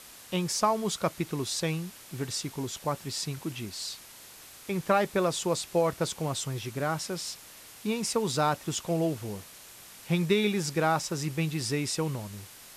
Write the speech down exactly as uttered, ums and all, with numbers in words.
Em Salmos capítulo cem, versículos quatro e cinco diz: Entrai pelas suas portas com ações de graças, e em seus átrios com louvor. Rendei-lhes graças e bendizei seu nome.